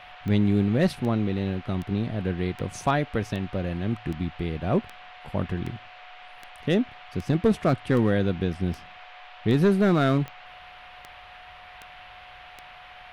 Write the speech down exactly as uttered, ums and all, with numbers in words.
When you invest one million in a company at a rate of five percent per annum to be paid out quarterly. Okay, it's a simple structure where the business raises the amount,